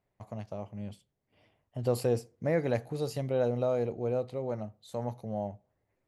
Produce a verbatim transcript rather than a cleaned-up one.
con Estados Unidos. Entonces, medio que la excusa siempre era de un lado y el- o el otro, bueno, somos como